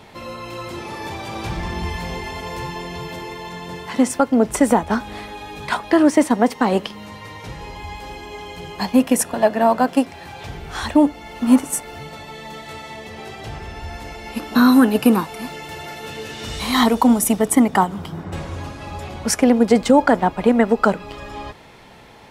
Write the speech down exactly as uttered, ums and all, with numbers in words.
पर इस वक्त मुझसे ज्यादा डॉक्टर उसे समझ पाएगी। भले किसको लग रहा होगा कि हारू मेरे एक माँ होने के नाते मैं हारू को मुसीबत से निकालूंगी। उसके लिए मुझे जो करना पड़े मैं वो करूंगी।